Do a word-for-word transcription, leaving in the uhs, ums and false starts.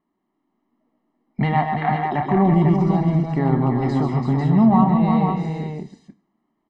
Mais la, la, la Colombie-Britannique, euh, bon, bien sûr, je connais le nom, hein, mais